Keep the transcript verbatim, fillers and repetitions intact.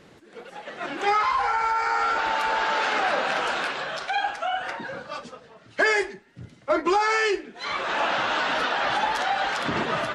Pig! I'm blind!